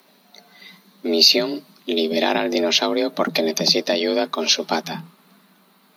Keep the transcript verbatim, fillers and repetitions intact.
Misión: liberar al dinosaurio porque necesita ayuda con su pata.